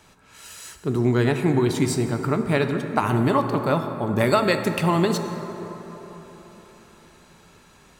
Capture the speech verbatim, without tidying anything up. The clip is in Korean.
또 누군가에게 행복일 수 있으니까 그런 배려들을 좀 나누면 어떨까요? 어, 내가 매트 켜놓으면